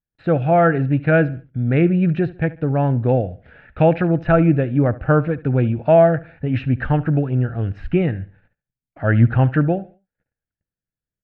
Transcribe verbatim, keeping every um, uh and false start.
so hard is because maybe you've just picked the wrong goal. Culture will tell you that you are perfect the way you are, that you should be comfortable in your own skin. Are you comfortable?